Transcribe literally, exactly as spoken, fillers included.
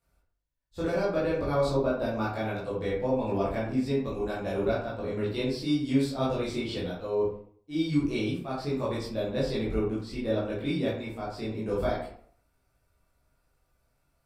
Saudara, Badan Pengawas Obat dan Makanan atau B P O M mengeluarkan izin penggunaan darurat atau Emergency Use Authorization atau E U A vaksin COVID sembilan belas yang diproduksi dalam negeri, yakni vaksin Indovac.